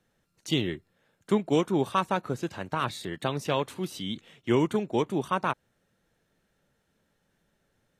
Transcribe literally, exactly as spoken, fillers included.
近日，中国驻哈萨克斯坦大使张潇出席由中国驻哈大